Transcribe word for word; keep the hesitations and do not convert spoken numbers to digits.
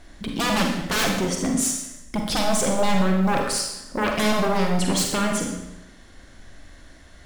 Even at that distance, the king's enamored looks were Anne Boleyn's responsive.